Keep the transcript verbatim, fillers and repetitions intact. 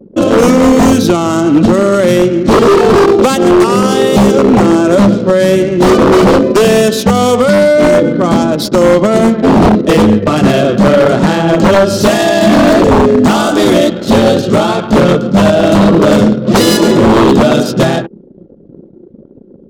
Who's on parade? But I am not afraid. This rover crossed over. If I never have a cent, I'll be rich as Rockefeller. Just that.